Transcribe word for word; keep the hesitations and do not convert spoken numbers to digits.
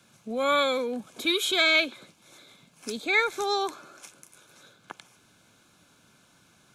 Whoa, touche. Be careful.